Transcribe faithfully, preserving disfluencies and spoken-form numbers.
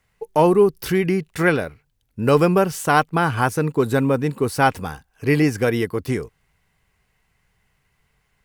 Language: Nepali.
औरो थ्री डी ट्रेलर नोभेम्बर सातमा हासनको जन्मदिनको साथमा रिलिज गरिएको थियो।